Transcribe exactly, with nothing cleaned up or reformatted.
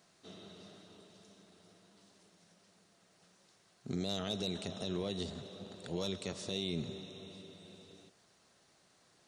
ما عدا الوجه والكفين